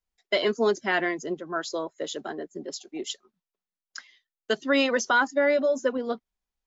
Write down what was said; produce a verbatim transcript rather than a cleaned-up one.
that influence patterns in demersal fish abundance and distribution. The three response variables that we looked